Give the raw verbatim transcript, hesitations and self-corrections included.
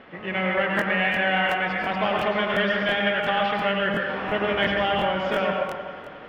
You know, right from the end there, I, I spotted so many of the racing men under caution, whatever, whatever the next lap was. So